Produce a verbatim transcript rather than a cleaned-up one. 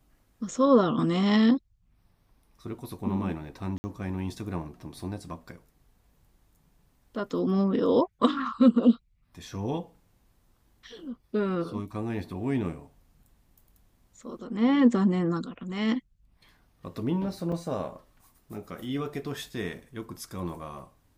まあ、そうだろうね。それこそこの前のうん。ね、誕生会のインスタグラムも多分そんなやつばっかよ。だと思うよ。でしょ？うん。そういう考えの人多いのよ。そうだね。残念ながらね。あとみんなそのさ、なんか言い訳としてよく使うのが、